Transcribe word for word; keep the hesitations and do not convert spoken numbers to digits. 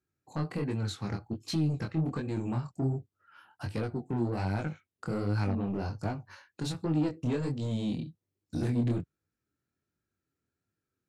kok kayak dengar suara kucing tapi bukan di rumahku. Akhirnya aku keluar ke halaman belakang, terus aku lihat dia lagi lagi duduk